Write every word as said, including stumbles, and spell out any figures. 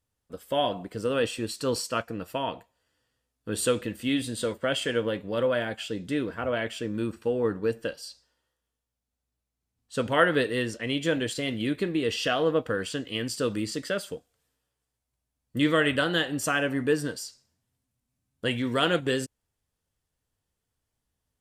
the fog, because otherwise she was still stuck in the fog. I was so confused and so frustrated of like, what do I actually do? How do I actually move forward with this? So part of it is I need you to understand you can be a shell of a person and still be successful. You've already done that inside of your business. Like you run a business.